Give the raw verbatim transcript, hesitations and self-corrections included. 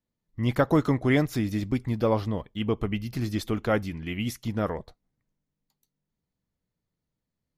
Никакой конкуренции здесь быть не должно, ибо победитель здесь только один — ливийский народ.